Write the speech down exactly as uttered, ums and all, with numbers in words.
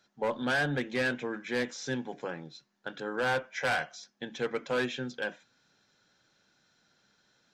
But man began to reject simple things, and to write tracts, interpretations, and